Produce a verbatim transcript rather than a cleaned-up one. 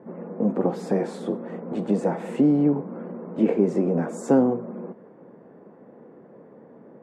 um processo de desafio, de resignação,